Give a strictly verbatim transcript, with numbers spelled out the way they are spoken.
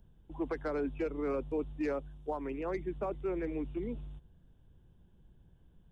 lucru pe care îl cer toți oamenii. Au existat nemulțumiți